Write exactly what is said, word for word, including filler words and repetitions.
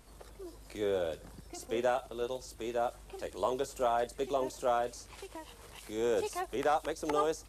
Good. Speed up a little, speed up. Take longer strides, big long strides. Good. Speed up, make some noise.